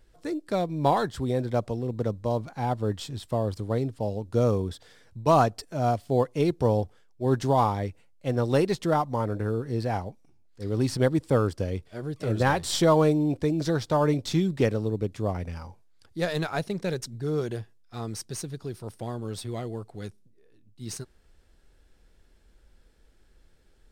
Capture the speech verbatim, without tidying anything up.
I think uh, March we ended up a little bit above average as far as the rainfall goes. But uh, for April, we're dry, and the latest drought monitor is out. They release them every Thursday. Every Thursday. And that's showing things are starting to get a little bit dry now. Yeah, and I think that it's good, um, specifically for farmers who I work with decent.